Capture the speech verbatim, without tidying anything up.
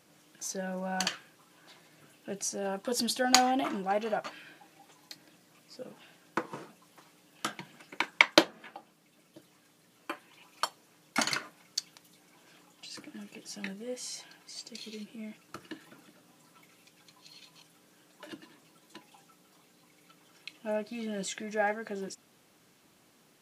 So uh, let's uh, put some sterno in it and light it up. So. Just gonna get some of this, stick it in here. I like using a screwdriver because it's